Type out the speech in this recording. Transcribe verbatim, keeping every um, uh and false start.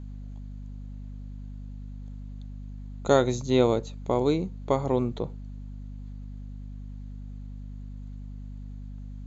как сделать полы по грунту